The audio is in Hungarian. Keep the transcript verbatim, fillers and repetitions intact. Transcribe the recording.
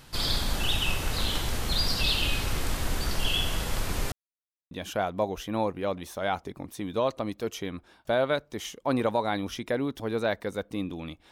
Ilyen saját Bagosi Norbi Add vissza a játékom című dalt, amit öcsém felvett, és annyira vagányul sikerült, hogy az elkezdett indulni.